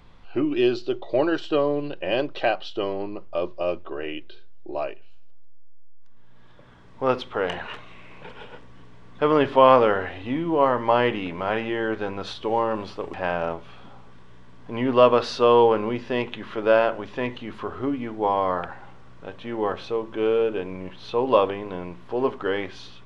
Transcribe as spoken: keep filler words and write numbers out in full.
Who is the cornerstone and capstone of a great life? Let's pray. Heavenly Father, you are mighty, mightier than the storms that we have. And you love us so, and we thank you for that. We thank you for who you are, that you are so good and so loving and full of grace.